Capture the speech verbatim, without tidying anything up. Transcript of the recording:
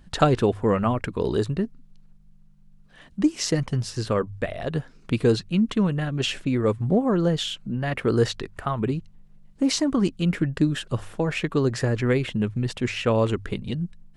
title for an article, isn't it? These sentences are bad because into an atmosphere of more or less naturalistic comedy, they simply introduce a farcical exaggeration of Mister Shaw's opinion